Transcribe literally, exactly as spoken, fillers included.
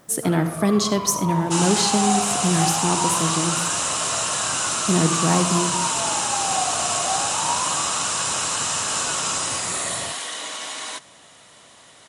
in our friendships, in our emotions, in our small decisions, in our driving.